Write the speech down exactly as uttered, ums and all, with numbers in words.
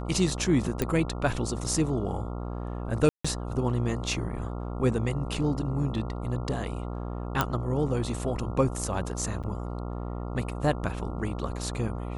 It is true that the great battles of the Civil War, and those of the one in Manchuria, where the men killed and wounded in a day outnumber all those who fought on both sides at San Juan, make that battle read like a skirmish.